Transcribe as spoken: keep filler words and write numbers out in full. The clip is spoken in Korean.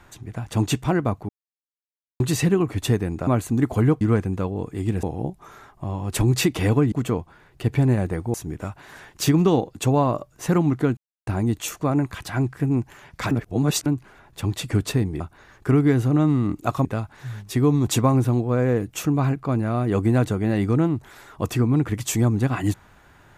있습니다. 정치판을 바꾸고 정치 세력을 교체해야 된다. 말씀들이 권력 이루어야 된다고 얘기를 했고 어, 정치 개혁을 구조 개편해야 되고 있습니다. 지금도 저와 새로운 물결 당이 추구하는 가장 큰 원하시는 정치 교체입니다. 그러기 위해서는 아까입니다. 음. 지금 지방선거에 출마할 거냐 여기냐 저기냐 이거는 어떻게 보면 그렇게 중요한 문제가 아니죠.